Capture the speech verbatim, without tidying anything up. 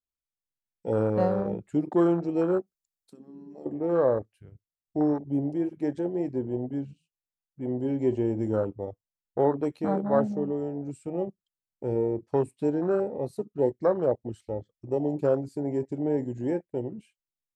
Evet. Eee, Türk oyuncuların tanınırlığı artıyor. Bu Bin Bir Gece miydi? Bin Bir Bin Bir Gece'ydi galiba. Hı Oradaki başrol hı. oyuncusunun eee, posterini asıp reklam yapmışlar. Adamın kendisini getirmeye gücü yetmemiş.